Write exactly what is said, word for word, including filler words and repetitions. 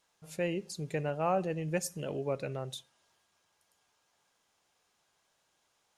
Fay zum General, der den Westen erobert, ernannt.